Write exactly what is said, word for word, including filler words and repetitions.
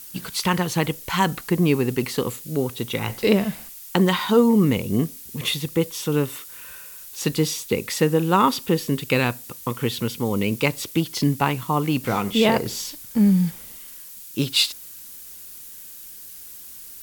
you could stand outside a pub, couldn't you, with a big sort of water jet. Yeah. And the homing, which is a bit sort of sadistic. So the last person to get up on Christmas morning gets beaten by holly branches. Yep. Mm. Each